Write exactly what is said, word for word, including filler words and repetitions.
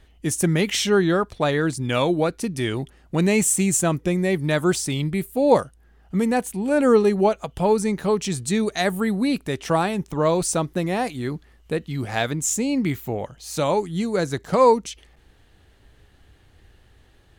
is to make sure your players know what to do when they see something they've never seen before. I mean, that's literally what opposing coaches do every week. They try and throw something at you that you haven't seen before. So you as a coach